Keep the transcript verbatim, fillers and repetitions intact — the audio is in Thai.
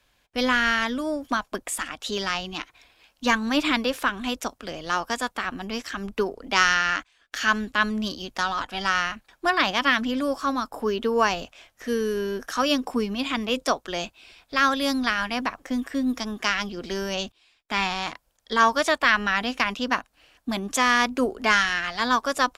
เวลาลูกมาปรึกษาทีไรเนี่ยยังไม่ทันได้ฟังให้จบเลยเราก็จะตามมันด้วยคำดุดาคำตำหนิอยู่ตลอดเวลาเมื่อไหร่ก็ตามที่ลูกเข้ามาคุยด้วยคือเขายังคุยไม่ทันได้จบเลยเล่าเรื่องราวได้แบบครึ่งๆกลางๆอยู่เลยแต่เราก็จะตามมาด้วยการที่แบบเหมือนจะดุด่าแล้วเราก็จะ